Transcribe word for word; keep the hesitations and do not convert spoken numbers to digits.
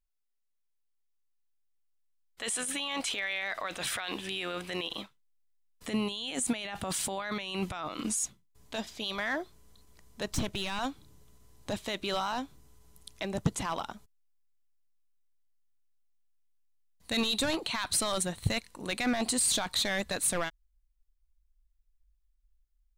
This is the anterior or the front view of the knee. The knee is made up of four main bones: the femur, the tibia, the fibula, and the patella. The knee joint capsule is a thick ligamentous structure that surrounds